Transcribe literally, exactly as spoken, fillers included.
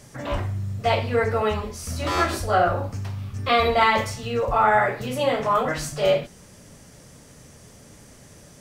that you are going super slow and that you are using a longer stitch.